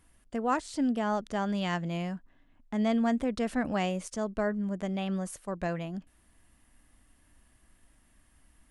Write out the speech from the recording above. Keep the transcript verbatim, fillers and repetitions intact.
They watched him gallop down the avenue, and then went their different ways, still burdened with a nameless foreboding.